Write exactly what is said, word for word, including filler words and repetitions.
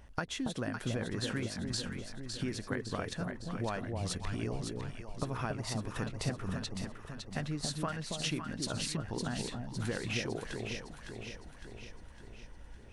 I choose Lamb for various reasons. He is a great writer, wide in his appeal, of a highly sympathetic temperament, and his finest achievements are simple and very short.